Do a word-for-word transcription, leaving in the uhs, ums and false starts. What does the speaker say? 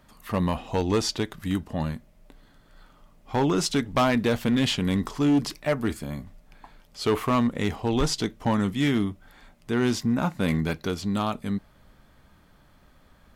from a holistic viewpoint. Holistic by definition includes everything. So from a holistic point of view, there is nothing that does not impact.